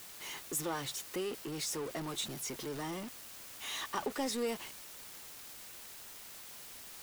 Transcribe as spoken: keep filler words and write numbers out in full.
Zvlášť ty, jež jsou emočně citlivé, a ukazuje,